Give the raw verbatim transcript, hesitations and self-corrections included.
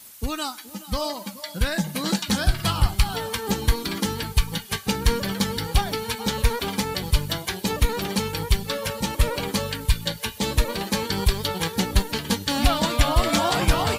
Una, dos, tres, tres, va. Yo, yo, yo, yo.